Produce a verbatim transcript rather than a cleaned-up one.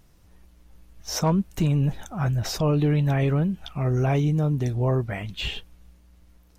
Some tin and a soldering iron are lying on the workbench.